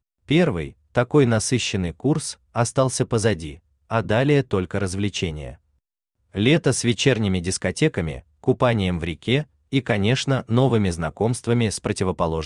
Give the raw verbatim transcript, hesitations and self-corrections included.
Первый, такой насыщенный курс, остался позади, а далее только развлечения. Лето с вечерними дискотеками, купанием в реке и, конечно, новыми знакомствами с противоположными